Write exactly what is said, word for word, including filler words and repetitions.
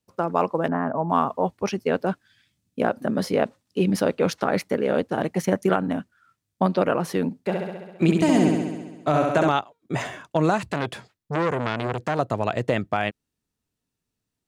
Valko-Venäjän omaa oppositiota ja tämmöisiä ihmisoikeustaistelijoita, eli siellä tilanne on todella synkkä. Miten äh, tämä on lähtenyt vyörymään juuri tällä tavalla eteenpäin?